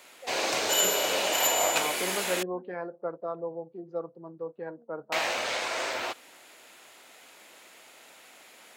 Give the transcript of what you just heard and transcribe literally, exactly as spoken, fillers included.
हाँ, फिर मैं गरीबों की हेल्प करता, लोगों की, जरूरतमंदों की हेल्प करता।